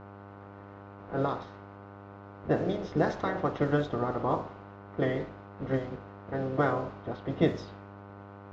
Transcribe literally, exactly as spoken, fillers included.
And last, that means less time for children to run about, play, drink, and well, just be kids.